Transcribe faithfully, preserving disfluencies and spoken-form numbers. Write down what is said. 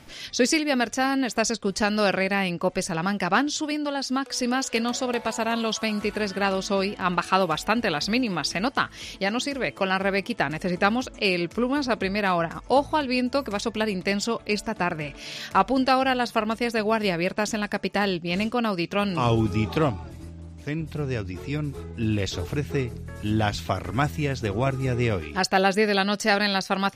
Soy Silvia Merchán, estás escuchando Herrera en COPE Salamanca. Van subiendo las máximas que no sobrepasarán los veintitrés grados hoy. Han bajado bastante las mínimas, se nota. Ya no sirve con la Rebequita, necesitamos el plumas a primera hora. Ojo al viento que va a soplar intenso esta tarde. Apunta ahora a las farmacias de guardia abiertas en la capital. Vienen con Auditrón. Auditrón, centro de audición, les ofrece las farmacias de guardia de hoy. Hasta las diez de la noche abren las farmacias